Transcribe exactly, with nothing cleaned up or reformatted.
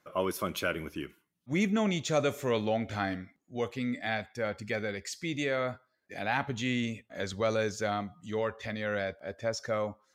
Always fun chatting with you. We've known each other for a long time, working at uh, together at Expedia, at Apogee, as well as um, your tenure at, at Tesco.